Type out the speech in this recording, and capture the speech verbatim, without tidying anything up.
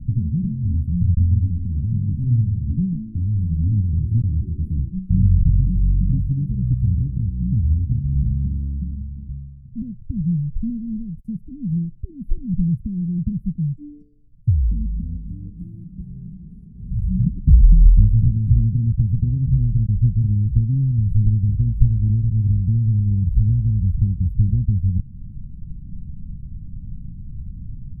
Movilidad Sostenible te informa del estado del tráfico. A estas horas encontramos tráfico denso en el traspaso por la autovía en las avenidas Delche, de Aguilera, de Gran Vía, de la Universidad, en Gastón Castelló, Plaza de